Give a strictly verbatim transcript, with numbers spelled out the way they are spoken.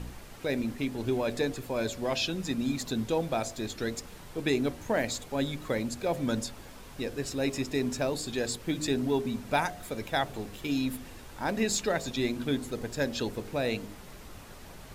claiming people who identify as Russians in the eastern Donbas district were being oppressed by Ukraine's government. Yet this latest intel suggests Putin will be back for the capital, Kyiv, and his strategy includes the potential for playing